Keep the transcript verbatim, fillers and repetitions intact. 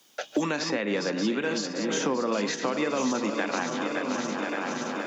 Una sèrie de llibres sobre la història del Mediterrani.